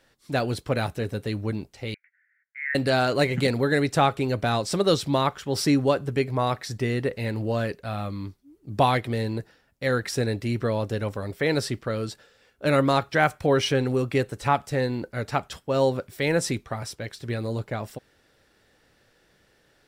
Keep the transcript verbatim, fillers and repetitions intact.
that was put out there that they wouldn't take. And uh, like, again, we're going to be talking about some of those mocks. We'll see what the big mocks did and what um, Bogman, Erickson, and Debro all did over on Fantasy Pros. In our mock draft portion, we'll get the top ten or top twelve fantasy prospects to be on the lookout for.